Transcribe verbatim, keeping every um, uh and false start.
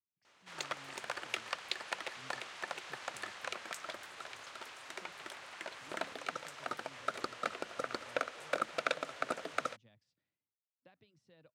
That being said,